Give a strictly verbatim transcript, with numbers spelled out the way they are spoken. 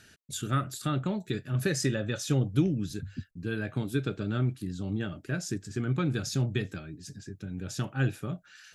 tu, rends, tu te rends compte que, en fait, c'est la version douze de la conduite autonome qu'ils ont mis en place. C'est, c'est même pas une version bêta, c'est une version alpha.